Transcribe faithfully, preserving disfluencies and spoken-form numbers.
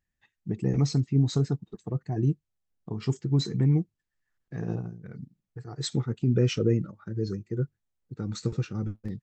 بتلاقي مثلا في مسلسل كنت اتفرجت عليه او شفت جزء منه، آه، بتاع اسمه حكيم باشا باين او حاجه زي كده، بتاع مصطفى شعبان.